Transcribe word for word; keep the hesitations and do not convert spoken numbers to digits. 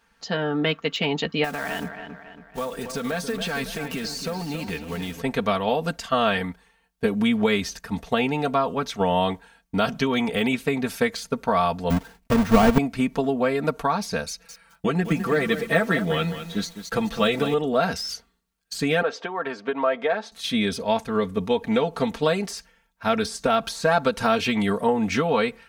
to make the change at the other end. Well, it's a message I think is so needed when you think about all the time that we waste complaining about what's wrong, not doing anything to fix the problem, and driving people away in the process. Wouldn't it be great if everyone just complained a little less? Sienna Stewart has been my guest. She is author of the book No Complaints, How to Stop Sabotaging Your Own Joy.